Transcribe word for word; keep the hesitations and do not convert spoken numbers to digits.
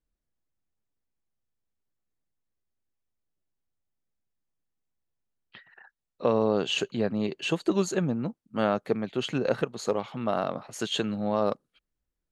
آه ش يعني شُفت جزء منّه، ما كمّلتوش للآخر بصراحة، ما ما حسّيتش إن هو